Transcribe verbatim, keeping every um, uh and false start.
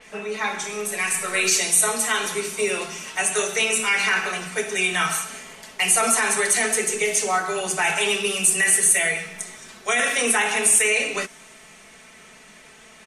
When we have dreams and aspirations, sometimes we feel as though things aren't happening quickly enough. And sometimes we're tempted to get to our goals by any means necessary. One of the things I can say with